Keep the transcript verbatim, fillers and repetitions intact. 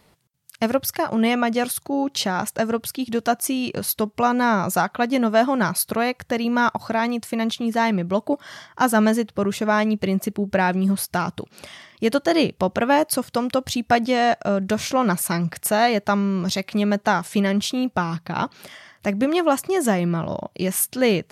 Evropská unie Maďarsku část evropských dotací stopla na základě nového nástroje, který má ochránit finanční zájmy bloku a zamezit porušování principů právního státu. Je to tedy poprvé, co v tomto případě došlo na sankce, je tam, řekněme, ta finanční páka. Tak by mě vlastně zajímalo, jestli